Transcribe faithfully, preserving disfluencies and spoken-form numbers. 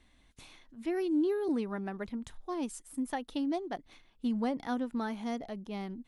very nearly remembered him twice since I came in, but he went out of my head again.